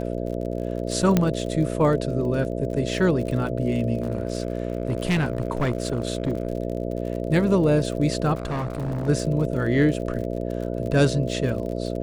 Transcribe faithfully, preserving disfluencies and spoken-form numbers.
So much too far to the left that they surely cannot be aiming at us. They cannot be quite so stupid. Nevertheless, we stop talking and listen with our ears pricked. A dozen shells.